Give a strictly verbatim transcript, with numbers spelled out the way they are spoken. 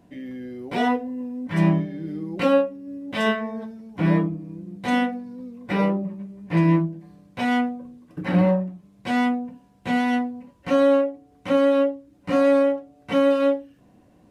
two, one, two, one, two, one, two.